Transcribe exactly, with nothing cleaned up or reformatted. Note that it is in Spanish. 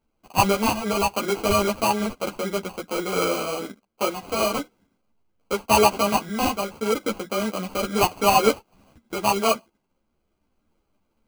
Además de la servicio de exámenes presentes que se puede conocer, está la zona más al sur que se pueden conocer glaciares de Valverde.